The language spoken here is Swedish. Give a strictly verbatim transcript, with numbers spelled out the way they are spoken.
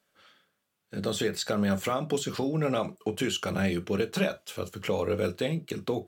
de sovjetiska armén fram positionerna och tyskarna är ju på reträtt, för att förklara det väldigt enkelt. Och